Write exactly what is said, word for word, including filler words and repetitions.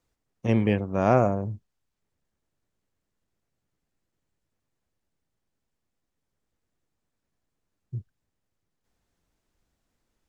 En verdad.